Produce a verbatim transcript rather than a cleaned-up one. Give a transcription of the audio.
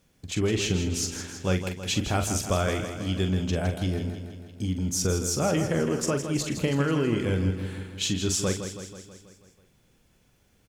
situations. Like, she passes by Eden and Jackie, and Eden says, "Oh, your hair looks like Easter came early," and she just like